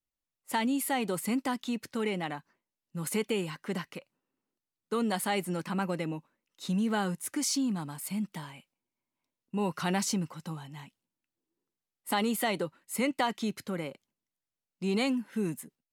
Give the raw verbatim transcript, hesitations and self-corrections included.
サニーサイドセンターキープトレーなら乗せて焼くだけ。どんなサイズの卵でも君は美しいままセンターへ。もう悲しむことはない。サニーサイドセンターキープトレー。リネンフーズ。